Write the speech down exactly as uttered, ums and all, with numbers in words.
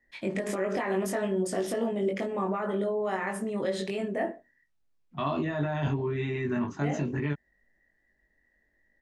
انت اتفرجت على مثلا مسلسلهم اللي كان مع بعض اللي هو عزمي واشجان ده؟ اه يا لهوي، ده المسلسل ده جامد.